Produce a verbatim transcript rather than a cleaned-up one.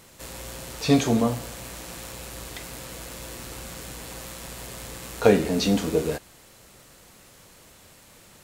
清楚吗？可以很清楚，对不对？